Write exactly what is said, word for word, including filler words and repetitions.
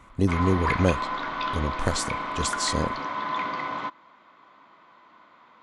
Neither knew what it meant, but impressed them just the same.